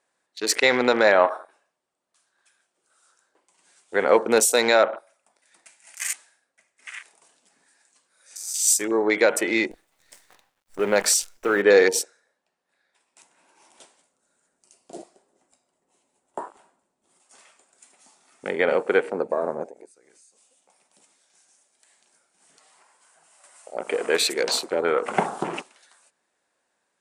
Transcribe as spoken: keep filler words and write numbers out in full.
Just came in the mail. We're gonna open this thing up. See what we got to eat for the next three days. Are you gonna open it from the bottom? I think it's like a... Okay, there she goes. She got it open.